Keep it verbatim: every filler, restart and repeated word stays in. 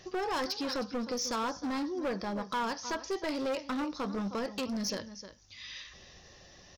पर आज की खबरों के साथ मैं हूं वर्दा वकार। सबसे पहले अहम खबरों पर एक नजर।